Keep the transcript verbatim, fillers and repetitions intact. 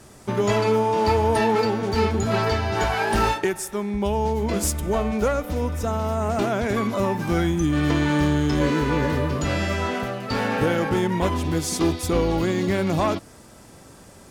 It's the most wonderful time of the year. There'll be much mistletoeing and hot